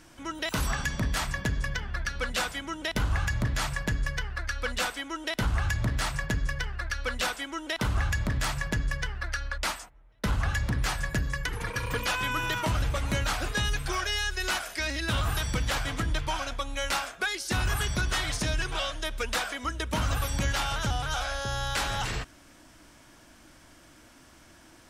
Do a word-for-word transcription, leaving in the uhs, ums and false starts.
मुंडे पंजाबी मुंडे पंजाबी मुंडे पंजाबी मुंडे पंजाबी मुंडे पौन पंगड़ा नाल कुड़ियां दे लक हिलांदे पंजाबी मुंडे पौन पंगड़ा बेशर्मी तो नहीं शर्मांदे पंजाबी मुंडे पौन पंगड़ा